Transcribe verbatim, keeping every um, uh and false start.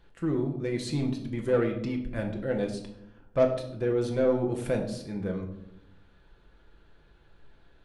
True, they seemed to be very deep and earnest, but there was no offense in them.